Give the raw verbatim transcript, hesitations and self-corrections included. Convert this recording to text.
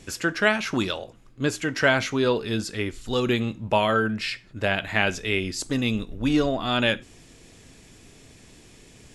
Mister Trash Wheel. Mister Trash Wheel is a floating barge that has a spinning wheel on it.